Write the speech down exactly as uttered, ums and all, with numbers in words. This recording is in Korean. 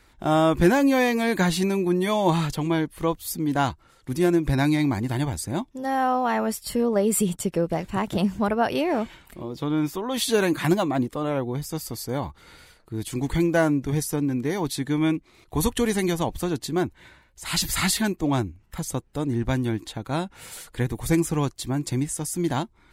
아, 배낭여행을 가시는군요. 아, 정말 부럽습니다. 루디아는 배낭여행 많이 다녀봤어요? No, I was too lazy to go backpacking. What about you? 어, 저는 솔로 시절엔 가능한 많이 떠나라고 했었었어요. 그 중국 횡단도 했었는데요. 지금은 고속철이 생겨서 없어졌지만 사십사 시간 동안 탔었던 일반 열차가 그래도 고생스러웠지만 재밌었습니다.